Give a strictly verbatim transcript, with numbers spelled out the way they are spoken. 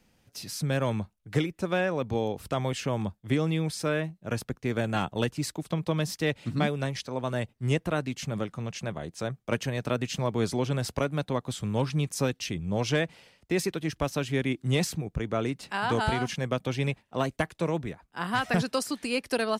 smerom k Litve, lebo v tamojšom Vilniuse, respektíve na letisku v tomto meste, mm-hmm. majú nainštalované netradičné veľkonočné vajce. Prečo netradičné? Lebo je zložené z predmetov, ako sú nožnice či nože. Tie si totiž pasažieri nesmú pribaliť Aha. do príručnej batožiny, ale aj tak to robia. Aha, takže to sú tie, ktoré vlastne